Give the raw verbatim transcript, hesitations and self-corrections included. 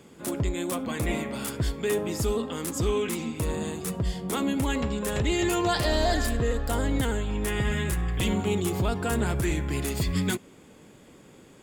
Putting a weapon neighbor, baby, so I'm sorry. Yeah. Mami mwandi na lilo wa eji le kana ine. Limbini fwa kana baby.